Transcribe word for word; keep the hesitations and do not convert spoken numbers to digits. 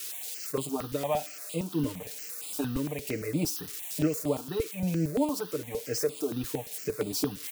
los guardaba en tu nombre, el nombre que me diste, y los guardé y ninguno se perdió, excepto el hijo de perdición,